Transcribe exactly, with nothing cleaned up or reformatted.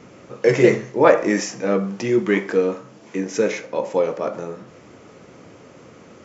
okay what is a deal breaker in search of for your partner